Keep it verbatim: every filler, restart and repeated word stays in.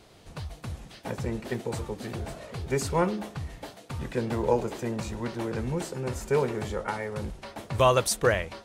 I think, impossible to use. This one, you can do all the things you would do with a mousse and then still use your eye when... Volop spray.